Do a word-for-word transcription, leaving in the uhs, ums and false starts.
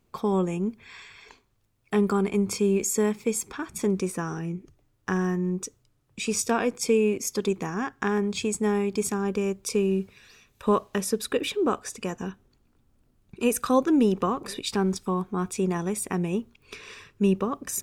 calling and gone into surface pattern design, and she started to study that, and she's now decided to put a subscription box together. It's called the Me Box, which stands for Martine Ellis, M E, Me Box,